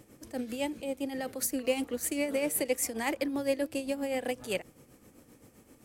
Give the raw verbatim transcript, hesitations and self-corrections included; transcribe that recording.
también eh, tienen la posibilidad inclusive de seleccionar el modelo que ellos eh, requieran.